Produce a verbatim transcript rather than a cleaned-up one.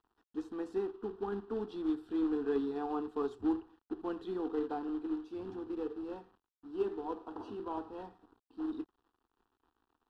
जिसमें से two point two G B free मिल रही है on first boot, two point three हो गई, डायनामिकली चेंज होती रहती है। ये बहुत अच्छी बात है कि